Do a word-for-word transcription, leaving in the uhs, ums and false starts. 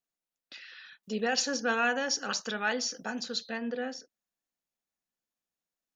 Diverses vegades els treballs van suspendre's